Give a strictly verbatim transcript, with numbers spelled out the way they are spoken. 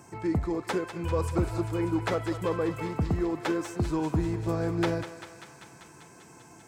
Pico tippen, was willst du bringen? Du kannst nicht mal mein Video dissen, so wie beim letzten.